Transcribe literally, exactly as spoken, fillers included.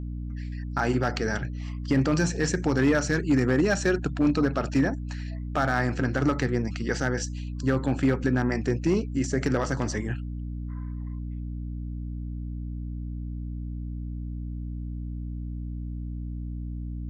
ahí va a quedar. Y entonces ese podría ser y debería ser tu punto de partida para enfrentar lo que viene, que ya sabes, yo confío plenamente en ti y sé que lo vas a conseguir.